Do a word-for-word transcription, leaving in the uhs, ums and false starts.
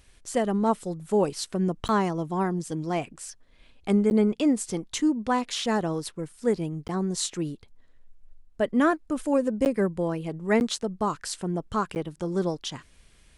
said a muffled voice from the pile of arms and legs, and in an instant two black shadows were flitting down the street. But not before the bigger boy had wrenched the box from the pocket of the little chap.